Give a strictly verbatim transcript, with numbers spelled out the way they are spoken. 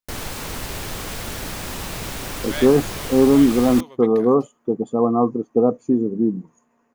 Aquests eren grans predadors que caçaven altres teràpsids herbívors.